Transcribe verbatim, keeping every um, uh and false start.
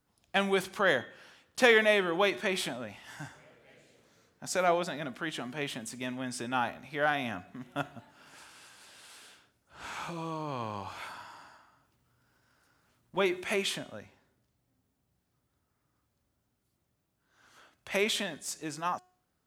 and with prayer. Tell your neighbor, wait patiently. I said I wasn't going to preach on patience again Wednesday night, and here I am. oh. Wait patiently. Patience is not